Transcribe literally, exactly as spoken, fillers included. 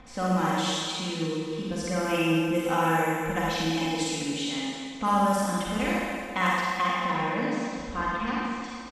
so much to keep us going with our production and distribution. Follow us on Twitter at, at Diarist Podcast.